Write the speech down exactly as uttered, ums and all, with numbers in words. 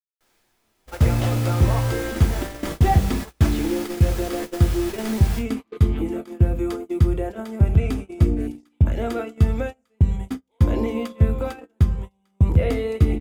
Whenever you mention me, I need you, God. Yeah, yeah, yeah.